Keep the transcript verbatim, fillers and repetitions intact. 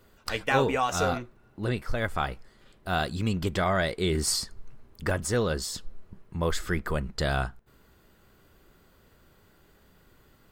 Like, that would oh, be awesome. Uh, let me clarify. Uh, you mean Ghidorah is Godzilla's most frequent... Uh...